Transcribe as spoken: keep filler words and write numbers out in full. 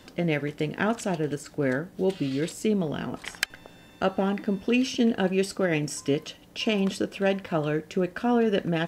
and everything outside of the square will be your seam allowance. Upon completion of your squaring stitch, change the thread color to a color that matches